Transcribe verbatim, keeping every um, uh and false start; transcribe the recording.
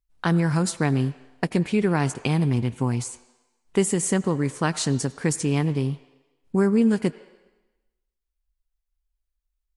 I'm your host Remy, a computerized animated voice. This is Simple Reflections of Christianity, where we look at